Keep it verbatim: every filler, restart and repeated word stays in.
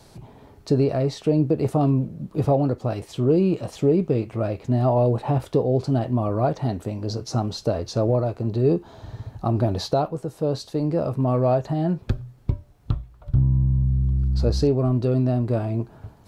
to the A string. But if I'm if I want to play three a three beat Drake now, I would have to alternate my right hand fingers at some stage. So what I can do, I'm going to start with the first finger of my right hand. So see what I'm doing there? I'm going